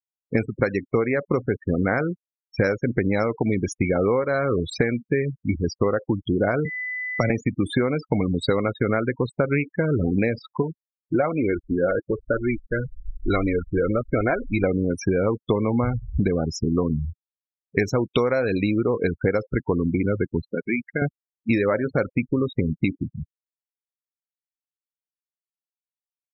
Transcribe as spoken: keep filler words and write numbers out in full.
En su trayectoria profesional se ha desempeñado como investigadora, docente y gestora cultural para instituciones como el Museo Nacional de Costa Rica, la UNESCO, la Universidad de Costa Rica, la Universidad Nacional y la Universidad Autónoma de Barcelona. Es autora del libro Esferas precolombinas de Costa Rica y de varios artículos científicos.